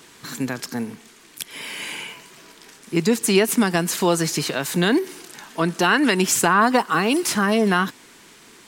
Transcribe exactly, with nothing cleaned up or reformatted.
machen da drin. Ihr dürft sie jetzt mal ganz vorsichtig öffnen und dann, wenn ich sage, ein Teil nach